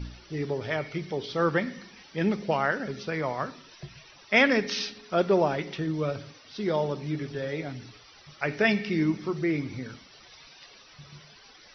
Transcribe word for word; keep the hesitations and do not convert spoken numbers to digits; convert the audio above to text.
be able to have people serving in the choir as they are. And it's a delight to uh, see all of you today, and I thank you for being here.